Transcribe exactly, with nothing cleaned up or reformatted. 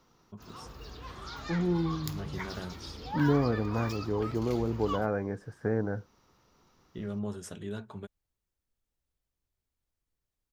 Uh, Imaginarás. no, hermano, yo, yo me vuelvo nada en esa escena. Íbamos de salida a comer